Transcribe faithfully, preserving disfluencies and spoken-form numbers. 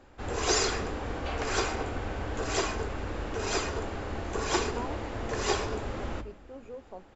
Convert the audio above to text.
C'est toujours son